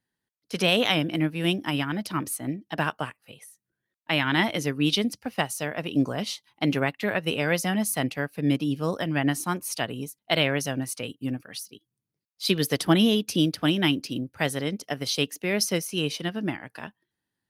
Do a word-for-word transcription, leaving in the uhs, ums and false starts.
Today, I am interviewing Ayanna Thompson about blackface. Ayanna is a Regents Professor of English and Director of the Arizona Center for Medieval and Renaissance Studies at Arizona State University. She was the twenty eighteen twenty nineteen President of the Shakespeare Association of America,